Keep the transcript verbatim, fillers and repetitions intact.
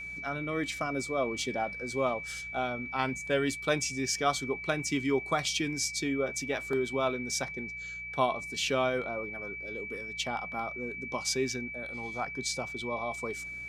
And a Norwich fan as well, we should add as well. Um, and there is plenty to discuss. We've got plenty of your questions to uh, to get through as well in the second part of the show. Uh, we're going to have a, a little bit of a chat about the, the buses and, and all that good stuff as well halfway through.